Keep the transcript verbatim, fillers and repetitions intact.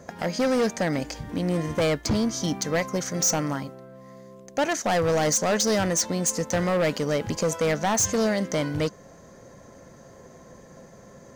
are heliothermic, meaning that they obtain heat directly from sunlight. The butterfly relies largely on its wings to thermoregulate because they are vascular and thin, making